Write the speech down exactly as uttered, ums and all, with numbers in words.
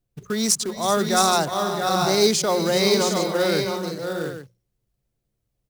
Priest to our God, and they shall reign on the earth.